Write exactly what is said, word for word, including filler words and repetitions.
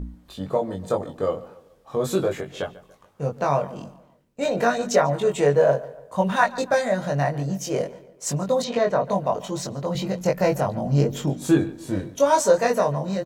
提供民众一个合适的选项。有道理，因为你刚刚一讲，我就觉得恐怕一般人很难理解。什么东西该找动保处，什么东西该该找农业处，是是抓蛇该找农业